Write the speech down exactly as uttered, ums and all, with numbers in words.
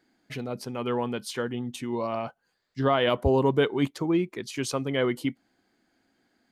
and that's another one that's starting to uh, dry up a little bit week to week. It's just something I would keep